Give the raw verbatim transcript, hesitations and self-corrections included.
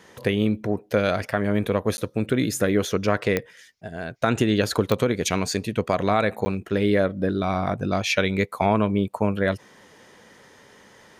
input al cambiamento da questo punto di vista. Io so già che eh, tanti degli ascoltatori che ci hanno sentito parlare con player della, della sharing economy, con realtà